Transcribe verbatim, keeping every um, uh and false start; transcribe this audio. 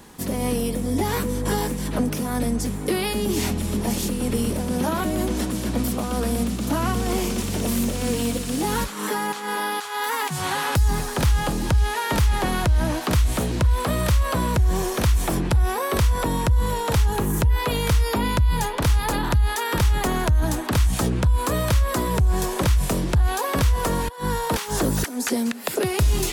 Stay alive, I'm counting to three. I hear the alarm, I'm falling apart. Stay alive. So come set me free.